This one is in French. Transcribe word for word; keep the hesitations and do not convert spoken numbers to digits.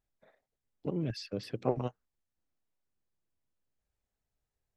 Non, mais c'est c'est pas mal.